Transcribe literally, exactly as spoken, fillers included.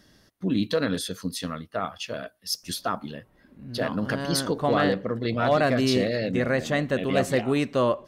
pulito nelle sue funzionalità, cioè è più stabile. Cioè, no, non capisco eh, quale problematica ora di, c'è. Di recente tu l'hai seguito,